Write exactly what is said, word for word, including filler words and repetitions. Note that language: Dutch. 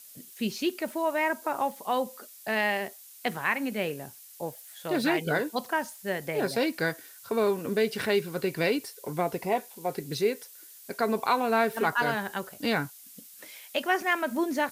fysieke voorwerpen of ook uh, ervaringen delen? Of zoals wij nu een Jazeker. podcast uh, Ja, delen? zeker. Gewoon een beetje geven wat ik weet, of wat ik heb, wat ik bezit. Dat kan op allerlei Kan op vlakken. alle... Oké. Ja. Ik was namelijk woensdag